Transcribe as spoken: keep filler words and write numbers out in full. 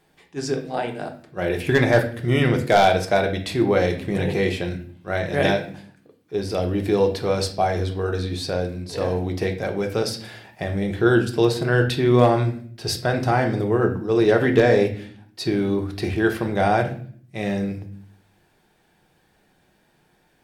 does it line up? Right. If you're going to have communion with God, it's got to be two-way communication, right? And right. that is uh, revealed to us by His Word, as you said. And so yeah. we take that with us, and we encourage the listener to um, to spend time in the Word, really every day, to to hear from God and